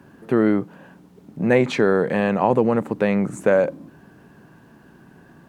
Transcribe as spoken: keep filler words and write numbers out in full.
through nature and all the wonderful things that